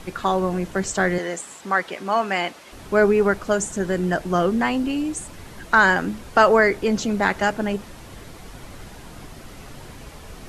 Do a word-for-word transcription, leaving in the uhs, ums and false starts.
recall when we first started this market moment where we were close to the low nineties, um, but we're inching back up, and I